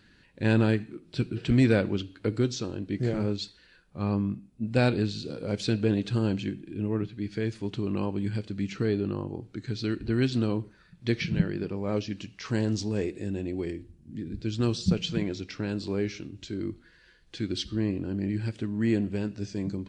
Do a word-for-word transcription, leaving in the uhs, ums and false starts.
And I, to, to me, that was a good sign, because yeah. um, that is, I've said many times, you, in order to be faithful to a novel, you have to betray the novel, because there there is no dictionary that allows you to translate in any way. There's no such thing as a translation to to the screen. I mean, you have to reinvent the thing completely.